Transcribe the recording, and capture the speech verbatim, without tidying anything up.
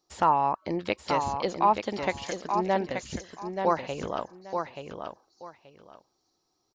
Saw, Invictus Saw, is Invictus often pictured is with often Nimbus, pictured with Nimbus or Halo, or Halo, or Halo.